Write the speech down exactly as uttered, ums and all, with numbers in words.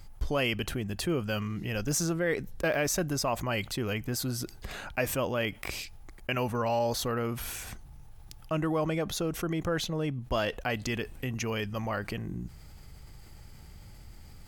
play between the two of them. You know, this is a very, I said this off mic too, like this was, I felt like an overall sort of underwhelming episode for me personally, but I did enjoy the Mark and